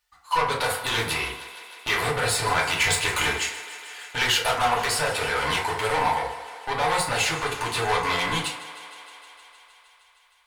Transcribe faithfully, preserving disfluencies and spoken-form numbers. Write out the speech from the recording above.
хоббитов и людей, и выбросил магический ключ. Лишь одному писателю, Нику Перумову, удалось нащупать путеводную нить